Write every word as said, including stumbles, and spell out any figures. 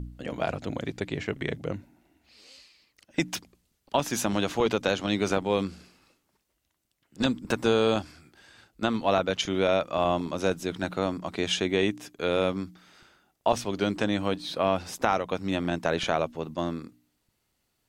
nagyon várhatunk majd itt a későbbiekben. Itt azt hiszem, hogy a folytatásban igazából nem, tehát, ö, nem alábecsülve a, az edzőknek a, a készségeit, ö, az fog dönteni, hogy a sztárokat milyen mentális állapotban